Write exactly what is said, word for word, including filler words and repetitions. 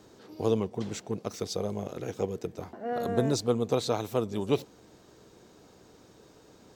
وهذا ما الكل باش يكون اكثر صرامه العقابات نتاعها. بالنسبه للمترشح الفردي وجث